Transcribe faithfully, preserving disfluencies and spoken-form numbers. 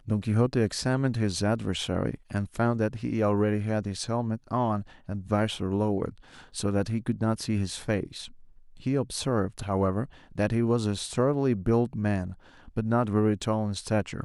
Don Quixote examined his adversary and found that he already had his helmet on and visor lowered, so that he could not see his face. He observed, however, that he was a sturdily built man, but not very tall in stature.